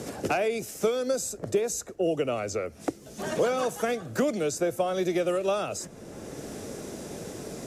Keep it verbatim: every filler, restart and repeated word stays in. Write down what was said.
A thermos desk organiser. Well, thank goodness they're finally together at last.